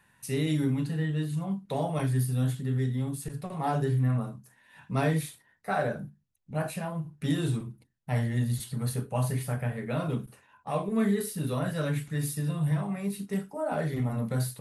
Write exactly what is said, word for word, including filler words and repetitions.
Sei, e muitas das vezes não toma as decisões que deveriam ser tomadas, né, mano? Mas, cara, para tirar um peso, às vezes, que você possa estar carregando, algumas decisões elas precisam realmente ter coragem, mano, para se